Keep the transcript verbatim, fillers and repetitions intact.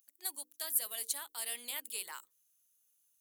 रत्नगुप्त जवळच्या अरण्यात गेला.